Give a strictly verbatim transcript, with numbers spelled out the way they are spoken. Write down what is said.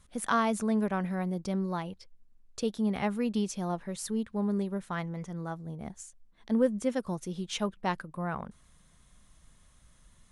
His eyes lingered on her in the dim light, taking in every detail of her sweet womanly refinement and loveliness, and with difficulty he choked back a groan.